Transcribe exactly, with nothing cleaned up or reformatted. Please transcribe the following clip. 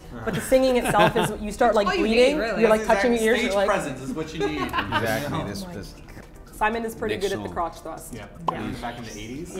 But the singing itself is you start like bleeding. You need, really. You're like That's touching exactly your ears. Stage you're like, presence is what you need. Exactly. Oh this, this Simon is pretty Nick good Song. At the crotch thrust. Yeah. yeah. Back in the eighties.